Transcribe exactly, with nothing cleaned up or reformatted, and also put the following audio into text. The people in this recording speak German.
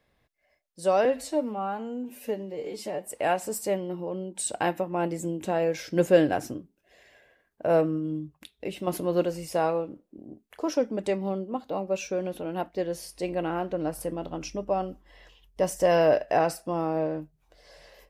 sollte man, finde ich, als erstes den Hund einfach mal in diesem Teil schnüffeln lassen. Ähm, ich mache es immer so, dass ich sage, kuschelt mit dem Hund, macht irgendwas Schönes und dann habt ihr das Ding in der Hand und lasst den mal dran schnuppern, dass der erstmal